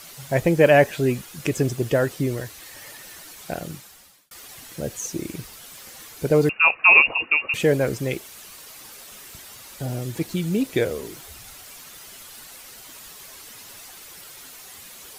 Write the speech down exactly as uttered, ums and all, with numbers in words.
I think that actually gets into the dark humor. Um, let's see. But that was a sharing that was Nate. Um, Vicky Miko.